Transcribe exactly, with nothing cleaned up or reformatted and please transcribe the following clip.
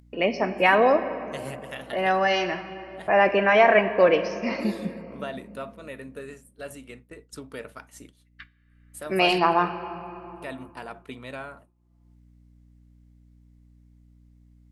¿Vale, Santiago? Pero bueno, para que no haya rencores. Vale, te voy a poner entonces la siguiente súper fácil. Es tan fácil Venga, va. que, que al- a la primera